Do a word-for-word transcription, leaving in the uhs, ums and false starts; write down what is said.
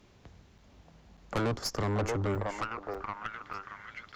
полет в страну чудовищ.